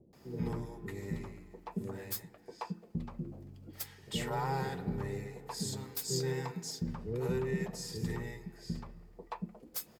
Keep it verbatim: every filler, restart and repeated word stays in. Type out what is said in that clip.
Okay, thanks. Try to make some sense, but it stinks.